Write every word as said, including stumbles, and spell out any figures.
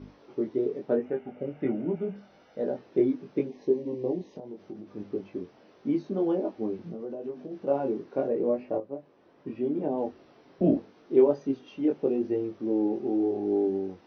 Porque parecia que o conteúdo era feito pensando não só no público infantil. Isso não era ruim, na verdade é o contrário. Cara, eu achava genial. Uh, eu assistia, por exemplo, o...